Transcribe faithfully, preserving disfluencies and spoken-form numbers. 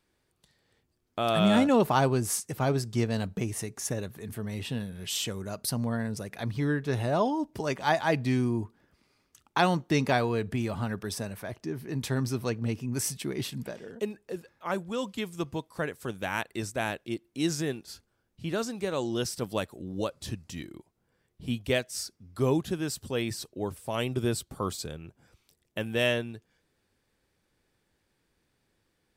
Uh, I mean, I know if I was if I was given a basic set of information and it just showed up somewhere and it was like, I'm here to help. Like I, I do. I don't think I would be one hundred percent effective in terms of like making the situation better. And I will give the book credit for that, is that it isn't, he doesn't get a list of like what to do. He gets go to this place or find this person, and then